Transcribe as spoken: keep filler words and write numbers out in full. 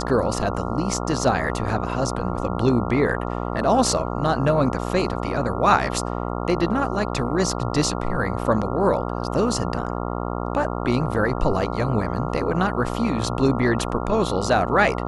girls had the least desire to have a husband with a blue beard, and also, not knowing the fate of the other wives, they did not like to risk disappearing from the world as those had done. But being very polite young women, they would not refuse Bluebeard's proposals outright.